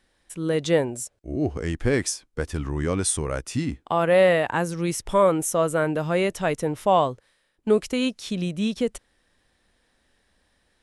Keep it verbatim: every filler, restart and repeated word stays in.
Legends. اوه ایپکس، بتل رویال سرعتی. آره، از ریسپان، سازنده های تایتن فال. نکته کلیدی که